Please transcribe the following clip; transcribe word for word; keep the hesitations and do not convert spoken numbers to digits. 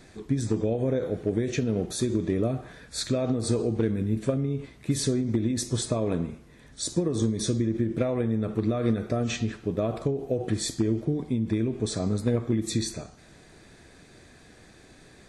podpis dogovore o povečanem obsegu dela skladno z obremenitvami, ki so jim bili izpostavljeni. Sporazumi so bili pripravljeni na podlagi natančnih podatkov o prispevku in delu posameznega policista.